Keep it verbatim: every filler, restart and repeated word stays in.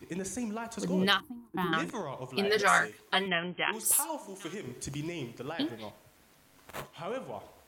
in the same light as with God. Nothing around, of light, in the dark, say. Unknown depths. It was powerful for him to be named the light bringer. However,